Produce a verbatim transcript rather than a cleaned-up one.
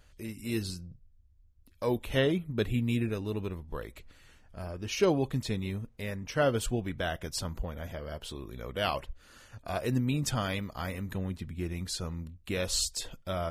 is okay, but he needed a little bit of a break. Uh, the show will continue, and Travis will be back at some point, I have absolutely no doubt. Uh, in the meantime, I am going to be getting some guest uh,